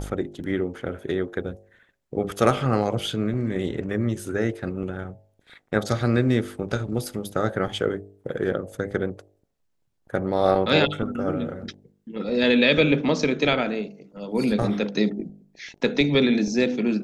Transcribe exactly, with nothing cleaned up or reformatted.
فريق كبير ومش عارف ايه وكده. وبصراحة أنا معرفش النني النني ازاي كان. يعني بصراحة النني في منتخب مصر مستواه كان وحش أوي. يعني فاكر أنت كان مع اه يا متعرفش أنت. عم، يعني اللعيبه اللي في مصر بتلعب عليه، أنا بقول لك انت صح. بت... انت بتقبل ازاي الفلوس